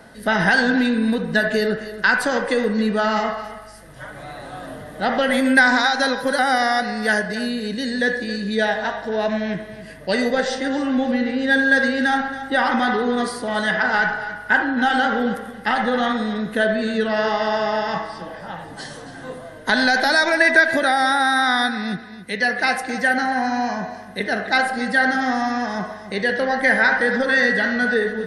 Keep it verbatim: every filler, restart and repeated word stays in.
ফাহাল মিন মুদ্দাকির, আছো কেউ নিবা? রাব্বানা ইন্না হাযাল কুরআন ইয়াহদি লিল্লাতী হিয়া আকওয়াম ওয়া ইউবাশশিরুল মুমিনিনা আল্লাযীনা ইয়া'মালুনাস সালিহাত আন্না লাহুম আজরান কাবীরা। আল্লাহ তাআলা বলেন এটা কোরআন, এটার কাজ কি জানো? এটার কাজ কি জানো? এটা তোমাকে হাতে ধরে জান্নাতে